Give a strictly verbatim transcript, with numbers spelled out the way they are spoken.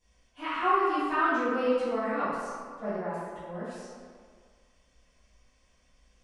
H- how have you found your way to our house? Further asked the dwarfs.